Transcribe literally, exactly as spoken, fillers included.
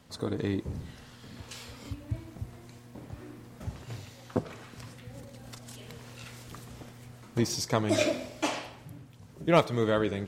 Let's go to eight. Lisa's coming. You don't have to move everything.